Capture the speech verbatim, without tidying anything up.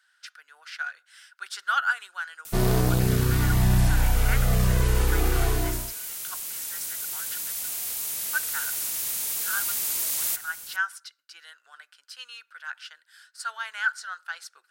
Entrepreneur Show, which had not only won an award, but also had been top business and entrepreneur podcasts. So I was bored and I just didn't want to continue production, so I announced it on Facebook